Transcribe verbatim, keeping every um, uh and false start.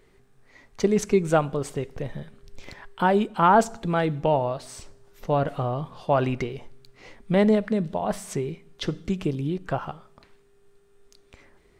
चलिए इसके एग्जांपल्स देखते हैं। I asked my boss for a holiday. मैंने अपने बॉस से छुट्टी के लिए कहा।